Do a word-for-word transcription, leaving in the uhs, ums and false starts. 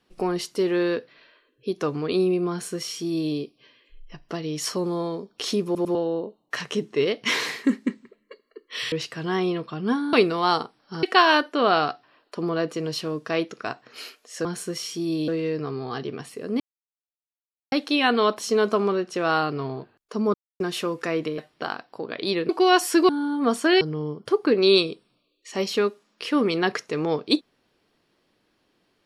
結婚してる人も言いますし、やっぱりその希望をかけてるしかないのかな。多いのは、それかあとは友達の紹介とかしますし、そういうのもありますよね。最近あの私の友達はあの友達の紹介でやった子がいる。ここはすごい、まあそれあの特に最初興味なくてもい